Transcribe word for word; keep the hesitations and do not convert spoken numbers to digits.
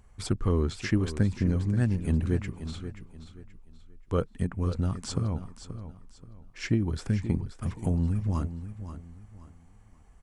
Suppose she was thinking of many individuals, but it was not so. She was thinking of only one.